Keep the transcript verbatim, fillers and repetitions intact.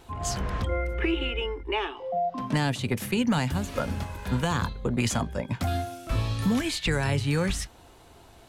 Preheating now. Now, if she could feed my husband, that would be something. Moisturize your skin.